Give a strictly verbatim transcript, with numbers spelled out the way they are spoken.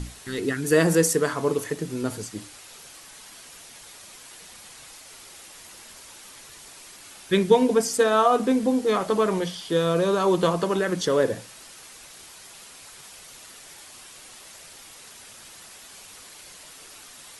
يعني زيها زي السباحه برضو في حته النفس دي. بينج بونج، بس اه البينج بونج يعتبر مش رياضه، او تعتبر لعبه شوارع.